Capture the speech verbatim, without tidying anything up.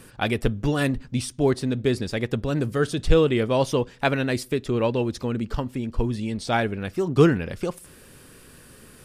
I get to blend the sports and the business. I get to blend the versatility of also having a nice fit to it, although it's going to be comfy and cozy inside of it. And I feel good in it. I feel